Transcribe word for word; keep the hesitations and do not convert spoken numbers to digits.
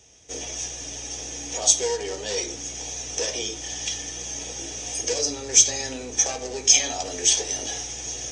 prosperity are made, that he doesn't understand and probably cannot understand.